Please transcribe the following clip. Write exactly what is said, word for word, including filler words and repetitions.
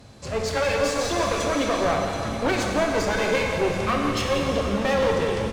Excalibur, what's the sword? That's what you got right. Which one is had a hit with Unchained Melody?